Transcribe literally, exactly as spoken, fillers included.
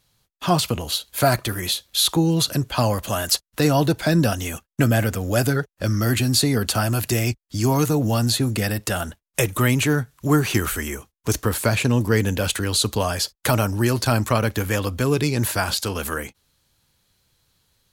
Hospitals, factories, schools, and power plants, they all depend on you. No matter the weather, emergency, or time of day, you're the ones who get it done. At Grainger, we're here for you. With professional-grade industrial supplies, count on real-time product availability and fast delivery.